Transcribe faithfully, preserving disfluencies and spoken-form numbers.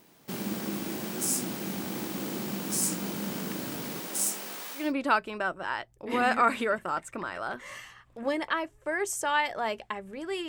We're going to be talking about that. What are your thoughts, Kamila? When I first saw it, like, I really